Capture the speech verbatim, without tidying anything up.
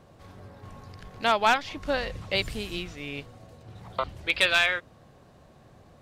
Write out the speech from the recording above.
No, why don't you put A P easy? Because I